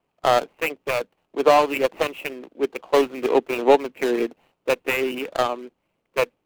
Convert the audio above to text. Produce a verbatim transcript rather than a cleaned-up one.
uh, think that with all the attention with the closing the open enrollment period, that they um, that